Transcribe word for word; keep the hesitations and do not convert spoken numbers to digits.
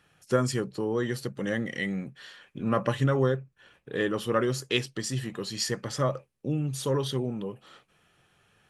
instancia, todo ellos te ponían en una página web eh, los horarios específicos. Si se pasaba un solo segundo